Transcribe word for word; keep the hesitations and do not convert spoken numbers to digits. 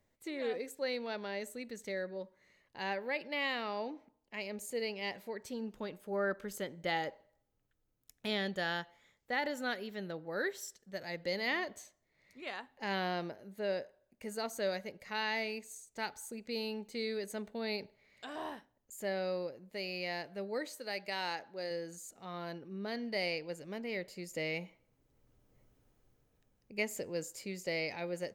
to yeah. explain why my sleep is terrible. Uh, right now, I am sitting at fourteen point four percent debt. And uh, that is not even the worst that I've been at. Yeah. Um. The Because also, I think Kai stopped sleeping, too, at some point. Ugh. So the uh, the worst that I got was on Monday. Was it Monday or Tuesday? I guess it was Tuesday. I was at